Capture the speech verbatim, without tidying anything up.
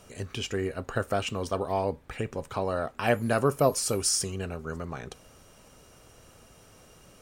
industry of professionals that were all people of color, I have never felt so seen in a room in my entire